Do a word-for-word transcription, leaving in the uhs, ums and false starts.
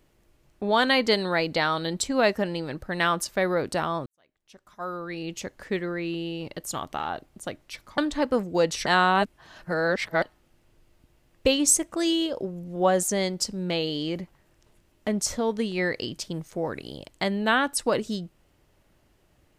one I didn't write down, and two I couldn't even pronounce if I wrote down. It's like charcuterie, charcuterie. It's not that. It's like some type of wood shop. Her basically wasn't made until the year eighteen forty, and that's what he